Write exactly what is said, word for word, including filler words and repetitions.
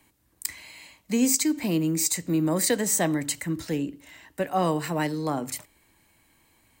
These two paintings took me most of the summer to complete, but oh, how I loved